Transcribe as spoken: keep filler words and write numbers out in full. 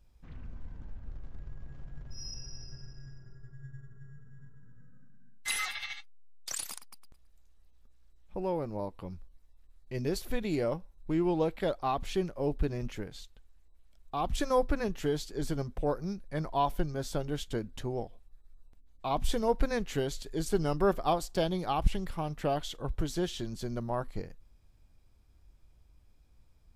Hello and welcome. In this video, we will look at option open interest. Option open interest is an important and often misunderstood tool. Option open interest is the number of outstanding option contracts or positions in the market.